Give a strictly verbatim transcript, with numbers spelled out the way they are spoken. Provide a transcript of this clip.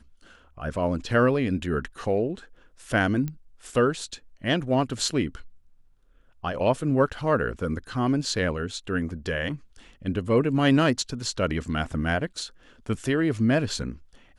I voluntarily endured cold, famine, thirst, and want of sleep. I often worked harder than the common sailors during the day and devoted my nights to the study of mathematics, the theory of medicine,